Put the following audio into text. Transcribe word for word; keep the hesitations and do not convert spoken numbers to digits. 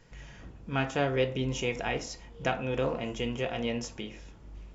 Matcha Red Bean Shaved Ice Duck Noodle and Ginger Onions Beef